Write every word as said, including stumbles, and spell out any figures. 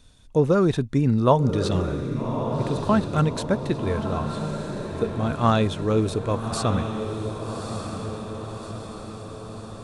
Although it had been long desired, it was quite unexpectedly at last that my eyes rose above the summit.